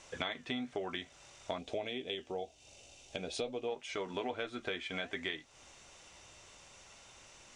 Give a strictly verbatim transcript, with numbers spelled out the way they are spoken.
in nineteen forty on the twenty-eighth of April, and the subadults showed little hesitation at the gate.